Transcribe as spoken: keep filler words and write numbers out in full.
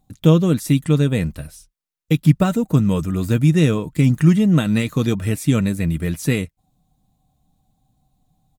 todo el ciclo de ventas. Equipado con módulos de video que incluyen manejo de objeciones de nivel C,